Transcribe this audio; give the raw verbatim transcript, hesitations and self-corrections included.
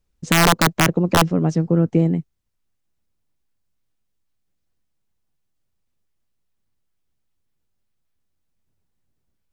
empezar a captar como que la información que uno tiene.